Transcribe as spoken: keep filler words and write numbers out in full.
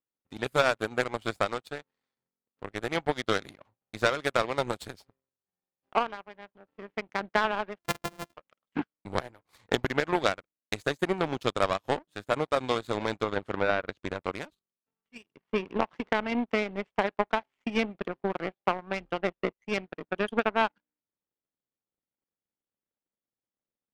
gentileza de atendernos esta noche, porque tenía un poquito de lío. Isabel, ¿qué tal? Buenas noches. Hola, buenas noches. Encantada de estar con vosotros. Bueno, en primer lugar, ¿estáis teniendo mucho trabajo? ¿Se está notando ese aumento de enfermedades respiratorias? Sí, sí, lógicamente en esta época siempre ocurre este aumento, desde siempre, pero es verdad.